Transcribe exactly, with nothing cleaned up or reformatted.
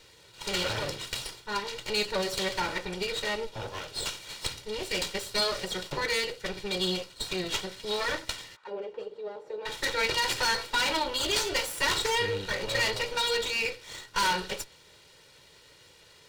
Any opposed? Aye. Any opposed or without recommendation? All ayes. Amazing. This bill is reported from committee to the floor. I want to thank you all so much for joining us for our final meeting this session for Internet and Technology. Um, it's